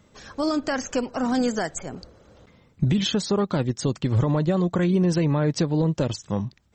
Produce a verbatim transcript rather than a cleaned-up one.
волонтерським організаціям. Більше сорок відсотків громадян України займаються волонтерством.